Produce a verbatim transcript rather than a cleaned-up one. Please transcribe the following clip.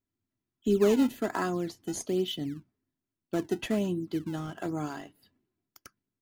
He waited for hours at the station, but the train did not arrive.